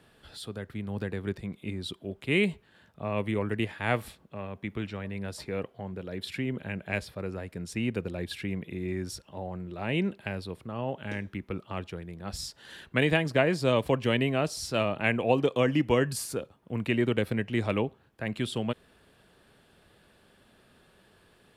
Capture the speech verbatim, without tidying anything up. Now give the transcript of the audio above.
so that we know that everything is okay. Uh, we already have uh, people joining us here on the live stream, and as far as I can see that the live stream is online as of now and people are joining us. Many thanks guys uh, for joining us uh, and all the early birds, uh, unke liye to definitely hello. Thank you so much.